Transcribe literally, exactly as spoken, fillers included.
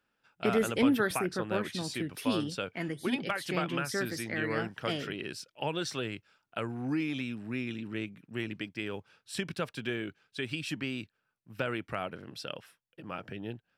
Uh, it is and a inversely bunch of proportional there, to T, fun. So and the heat exchanging surface in area your own country A. is honestly a really, really, really, really big deal. Super tough to do. So he should be very proud of himself, in my opinion.